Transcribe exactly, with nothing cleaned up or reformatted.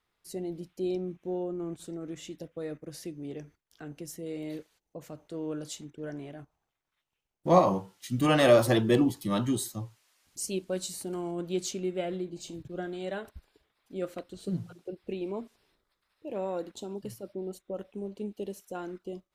questione di tempo non sono riuscita poi a proseguire, anche se ho fatto la cintura nera. Wow, cintura nera sarebbe l'ultima, giusto? Sì, poi ci sono dieci livelli di cintura nera, io ho fatto Mm. soltanto il primo, però diciamo che è stato uno sport molto interessante.